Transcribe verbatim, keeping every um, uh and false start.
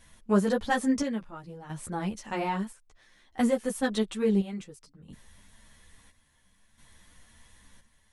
"Was it a pleasant dinner party last night?" I asked, as if the subject really interested me.